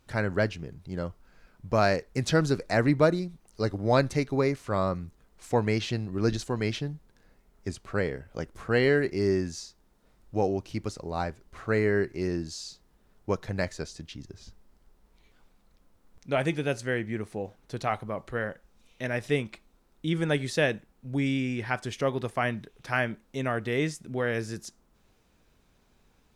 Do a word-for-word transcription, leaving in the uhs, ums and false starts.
kind of regimen, you know. But in terms of everybody, like one takeaway from formation, religious formation, is prayer. Like prayer is what will keep us alive. Prayer is what connects us to Jesus. No, I think that that's very beautiful to talk about prayer. And I think even like you said, we have to struggle to find time in our days, whereas it's